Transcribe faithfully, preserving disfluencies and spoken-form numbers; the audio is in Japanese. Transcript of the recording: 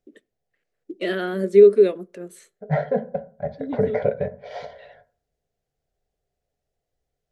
いやー、地獄が待ってます。はい、じゃあこれからね。